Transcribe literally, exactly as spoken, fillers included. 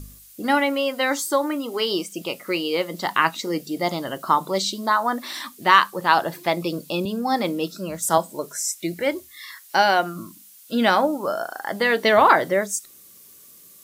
You know what I mean? There are so many ways to get creative and to actually do that and accomplishing that one, that without offending anyone and making yourself look stupid. Um, you know, uh, there there are. There's